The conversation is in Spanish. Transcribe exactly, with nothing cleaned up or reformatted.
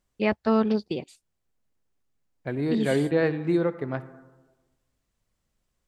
Lea todos los días. La, li- Y la Biblia es el libro que más